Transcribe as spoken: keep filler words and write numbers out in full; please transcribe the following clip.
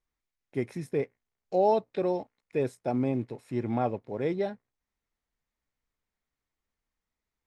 que existe otro testamento firmado por ella,